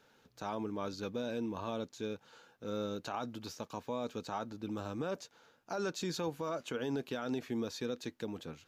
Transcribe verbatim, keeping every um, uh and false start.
التعامل مع الزبائن، مهارة تعدد الثقافات وتعدد المهامات التي سوف تعينك يعني في مسيرتك كمترجم.